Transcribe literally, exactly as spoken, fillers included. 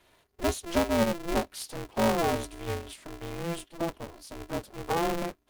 This generally mixed and polarized views from bemused locals and built environment